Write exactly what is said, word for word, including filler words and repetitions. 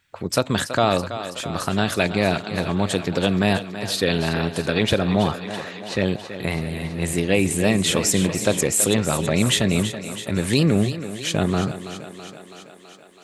קבוצת מחקר שבחנה איך להגיע לרמות של תדרי מאה, של התדרים של המוח, של נזירי זן שעושים מדיטציה עשרים וארבעים שנים, הם הבינו שמה